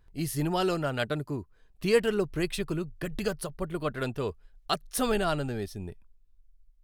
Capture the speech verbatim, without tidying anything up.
ఈ సినిమాలో నా నటనకు థియేటర్లో ప్రేక్షకులు గట్టిగా చప్పట్లు కొట్టడంతో అచ్చమైన ఆనందమేసింది.